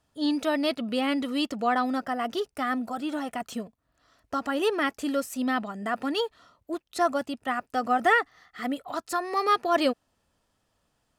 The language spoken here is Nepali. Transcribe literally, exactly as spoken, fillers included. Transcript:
इन्टरनेट ब्यान्डविथ बढाउनका लागि काम गरिरहेका थियौँ। तपाईँले माथिल्लो सीमाभन्दा पनि उच्च गति प्राप्त गर्दा हामी अचम्ममा पऱ्यौँ।